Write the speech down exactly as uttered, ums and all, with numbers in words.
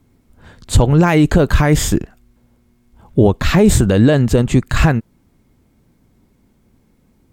从那一刻开始，我开始的认真去看